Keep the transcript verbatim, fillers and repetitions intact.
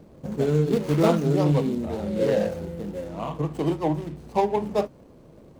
그, 그런 의미인 것 같은데요. 그렇죠. 그러니까 우리 서울공사